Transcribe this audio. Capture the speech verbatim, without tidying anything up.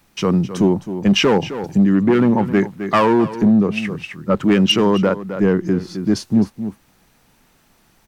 to ensure in the rebuilding of the arrowroot industry that we ensure that there is this new